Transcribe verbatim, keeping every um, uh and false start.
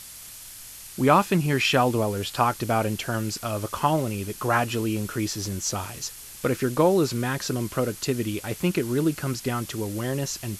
We often hear shell dwellers talked about in terms of a colony that gradually increases in size. But if your goal is maximum productivity, I think it really comes down to awareness and